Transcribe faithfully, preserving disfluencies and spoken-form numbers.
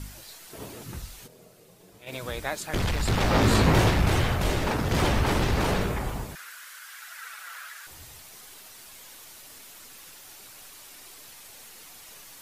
Anyway, that's how this goes.